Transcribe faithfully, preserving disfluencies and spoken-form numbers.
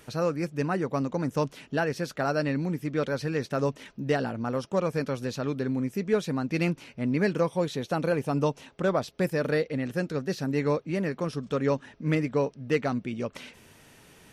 pasado diez de mayo, cuando comenzó la desescalada en el municipio tras el estado de alarma. Los cuatro centros de salud del municipio se mantienen en nivel rojo y se están realizando pruebas P C R en el centro de San Diego y en el consultorio médico de Campillo.